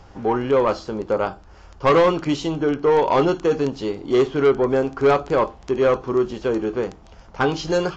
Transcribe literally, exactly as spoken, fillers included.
몰려왔음이더라. 더러운 귀신들도 어느 때든지 예수를 보면 그 앞에 엎드려 부르짖어 이르되 당신은